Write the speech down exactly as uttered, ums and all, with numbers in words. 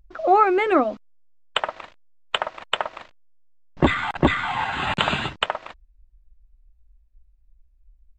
or a mineral.